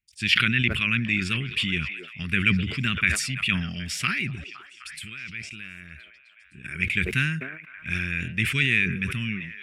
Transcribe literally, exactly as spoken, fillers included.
Tu sais, je connais les problèmes des autres, puis euh, on développe beaucoup d'empathie, puis on, on s'aide. Puis tu vois, avec, la, avec le temps, euh, des fois, il y a, mettons...